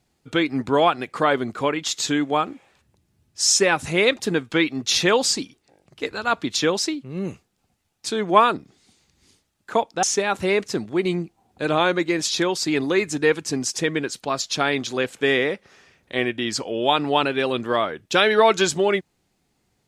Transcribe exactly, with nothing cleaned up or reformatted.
beaten Brighton at Craven Cottage two one. Southampton have beaten Chelsea. Get that up here, Chelsea. Mm. two one. Cop that. Southampton winning at home against Chelsea, and Leeds and Everton's ten minutes plus change left there. And it is one one at Elland Road. Jamie Rogers, morning.